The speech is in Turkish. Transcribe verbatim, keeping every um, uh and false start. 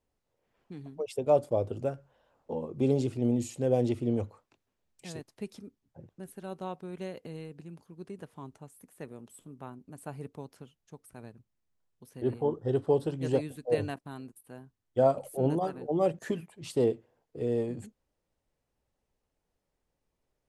Hı hı. Ama işte Godfather'da o birinci filmin üstüne bence film yok. İşte Evet. Peki yani mesela daha böyle e, bilim kurgu değil de fantastik seviyor musun? Ben mesela Harry Potter çok severim bu Harry, seriyi. Po- Harry Potter Ya da güzel. Yüzüklerin Evet. Efendisi. Ya İkisini de onlar severim. onlar kült işte, Hı e, hı.